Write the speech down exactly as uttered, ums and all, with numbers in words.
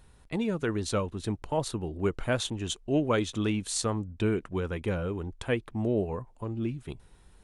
Any other result is impossible where passengers always leave some dirt where they go and take more on leaving.